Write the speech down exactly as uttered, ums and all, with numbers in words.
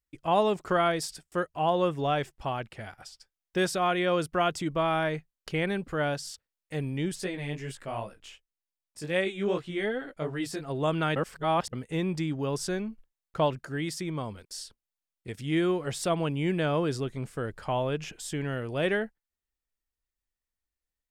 the All of Christ for All of Life podcast. This audio is brought to you by Canon Press and New Saint Andrews College. Today you will hear a recent alumni from N D Wilson called Greasy Moments. If you or someone you know is looking for a college sooner or later,